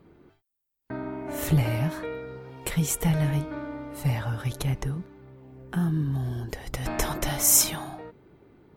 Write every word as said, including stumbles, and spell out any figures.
Flair, cristallerie, verrerie cadeau, un monde de tentations.